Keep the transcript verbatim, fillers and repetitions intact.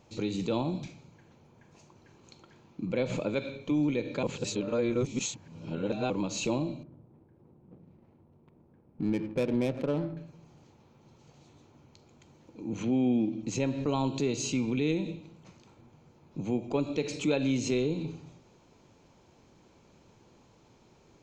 Président, bref, avec tous les cas de l'information, me permettre vous implanter, si vous voulez, vous contextualiser